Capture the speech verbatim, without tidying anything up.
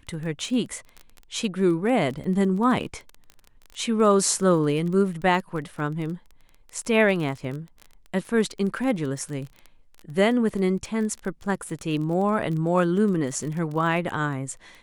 to her cheeks. She grew red and then white. She rose slowly and moved backward from him, staring at him, at first incredulously, then with an intense perplexity more and more luminous in her wide eyes,